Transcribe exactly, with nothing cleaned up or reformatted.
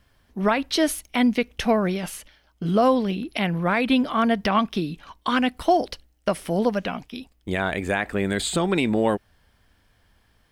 Righteous and victorious, lowly and riding on a donkey, on a colt, the foal of a donkey. Yeah, exactly. And there's so many more.